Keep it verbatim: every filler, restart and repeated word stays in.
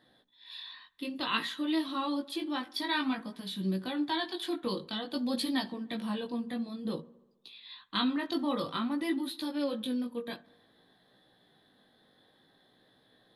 কিন্তু আসলে হওয়া উচিত বাচ্চারা আমার কথা শুনবে, কারণ তারা তো ছোট, তারা তো বোঝে না কোনটা ভালো কোনটা মন্দ। আমরা তো বড়, আমাদের বুঝতে হবে ওর জন্য কোটা।